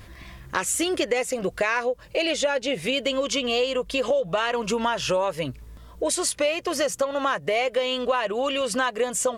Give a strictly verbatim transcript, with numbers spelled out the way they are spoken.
Assim que descem do carro, eles já dividem o dinheiro que roubaram de uma jovem. Os suspeitos estão numa adega em Guarulhos, na Grande São